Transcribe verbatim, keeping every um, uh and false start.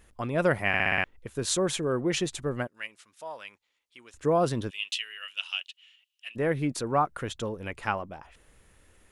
On the other hand, if the sorcerer wishes to prevent rain from falling, he withdraws into the interior of the hut, and there heats a rock crystal in a calabash.